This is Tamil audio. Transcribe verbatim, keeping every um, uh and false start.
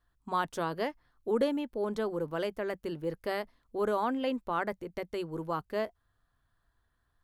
மாற்றாக, உடெமி போன்ற ஒரு வலைத்தளத்தில் விற்க ஒரு ஆன்லைன் பாடத்திட்டத்தை உருவாக்க